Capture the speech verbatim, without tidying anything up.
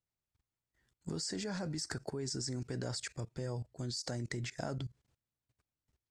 Você já rabisca coisas em um pedaço de papel quando está entediado?